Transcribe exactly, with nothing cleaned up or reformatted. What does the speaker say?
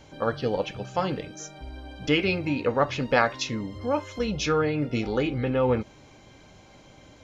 archaeological findings, dating the eruption back to roughly during the late Minoan